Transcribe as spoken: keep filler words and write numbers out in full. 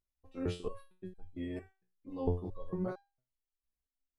of local government.